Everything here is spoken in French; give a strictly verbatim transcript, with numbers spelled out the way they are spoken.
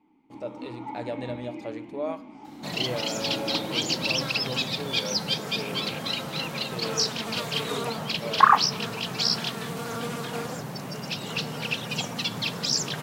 à garder la meilleure trajectoire. Et, euh, et ce genre de choses, euh, c'est, c'est, c'est,